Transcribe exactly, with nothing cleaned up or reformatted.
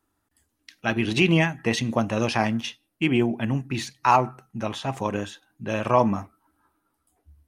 La Virgínia té cinquanta-dos anys i viu en un pis alt dels afores de Roma.